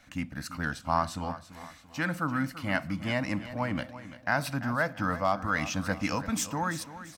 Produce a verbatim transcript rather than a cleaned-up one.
Keep it as clear as possible. Jennifer Ruth Camp began employment as the Director of Operations at the Open Stories